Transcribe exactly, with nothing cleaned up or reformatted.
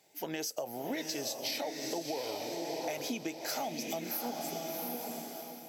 The of riches choke the word, and he becomes unfruitful.